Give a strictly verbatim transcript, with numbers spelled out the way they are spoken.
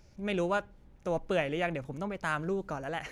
ไม่รู้ว่าตัวเปื่อยหรือยังเดี๋ยวผมต้องไปตามลูกก่อนแล้วแหละ